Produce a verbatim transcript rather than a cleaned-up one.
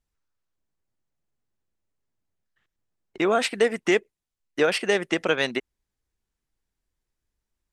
Eu acho que deve ter, eu acho que deve ter para vender.